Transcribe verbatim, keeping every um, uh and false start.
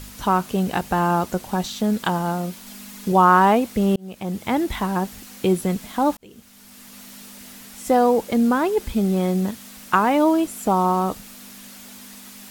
talking about the question of why being an empath isn't healthy. So in my opinion, I always saw